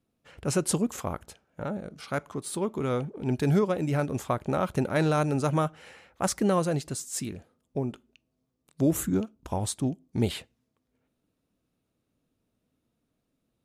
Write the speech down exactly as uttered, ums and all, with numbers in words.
dass er zurückfragt. Ja, er schreibt kurz zurück oder nimmt den Hörer in die Hand und fragt nach, den Einladenden, sag mal, was genau ist eigentlich das Ziel? Und wofür brauchst du mich?